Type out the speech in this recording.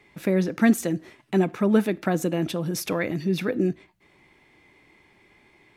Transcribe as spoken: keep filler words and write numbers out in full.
Affairs at Princeton and a prolific presidential historian who's written